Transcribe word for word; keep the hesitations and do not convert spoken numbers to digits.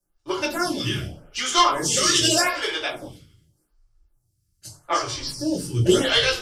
Look at the time. Yeah. She was gone. She wasn't even accident at that point. Oh, she's still flipping. I guess